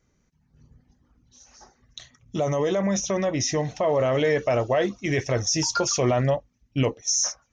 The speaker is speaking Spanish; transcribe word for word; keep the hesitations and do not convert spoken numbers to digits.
La novela muestra una visión favorable de Paraguay y de Francisco Solano López.